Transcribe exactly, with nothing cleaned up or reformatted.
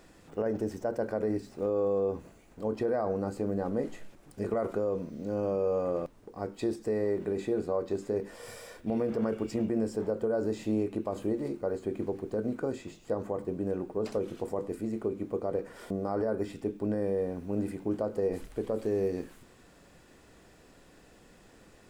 la intensitatea care uh, o cerea un asemenea meci. E clar că uh, aceste greșeli sau aceste momente mai puțin bine se datorează și echipa Suediei, care este o echipă puternică și știam foarte bine lucrul ăsta, o echipă foarte fizică, o echipă care aleargă și te pune în dificultate pe toate